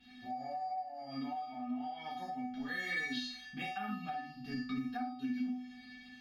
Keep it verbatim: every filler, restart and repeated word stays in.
No, no, no, no, ¿cómo pues? Me han malinterpretado. Yo no